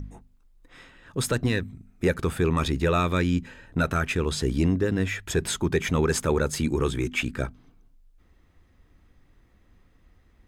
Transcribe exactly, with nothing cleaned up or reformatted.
Ostatně, jak to filmaři dělávají, natáčelo se jinde než před skutečnou restaurací u rozvědčíka.